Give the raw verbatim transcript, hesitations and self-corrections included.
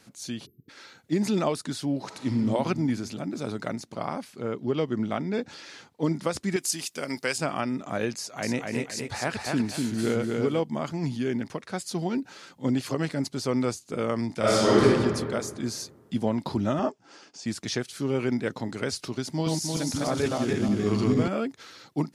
hat sich Inseln ausgesucht im Norden dieses Landes, also ganz brav, äh, Urlaub im Lande. Und was bietet sich dann besser an, als eine, eine Expertin für Urlaub machen, hier in den Podcast zu holen? Und ich freue mich ganz besonders, ähm, dass heute hier zu Gast ist Yvonne Coulin. Sie ist Geschäftsführerin der Kongress Tourismus Zentrale hier in Nürnberg und